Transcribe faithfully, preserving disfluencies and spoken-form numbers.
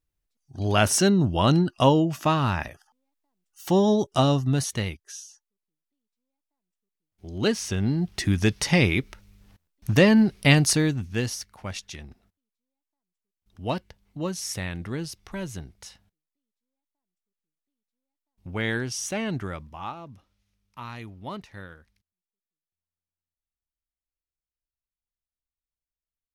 Lesson one oh five. Full of mistakes. Listen to the tape, then answer this question. What was Sandra's present? Where's Sandra, Bob? I want her.